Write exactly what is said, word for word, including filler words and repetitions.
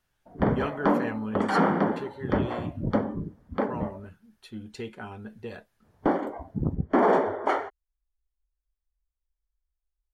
Younger families are particularly prone to take on debt.